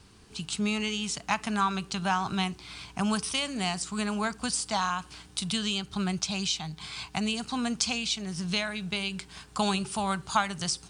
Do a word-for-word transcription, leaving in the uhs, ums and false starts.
communities, economic development, and within this, we're going to work with staff to do the implementation. And the implementation is a very big, going forward part of this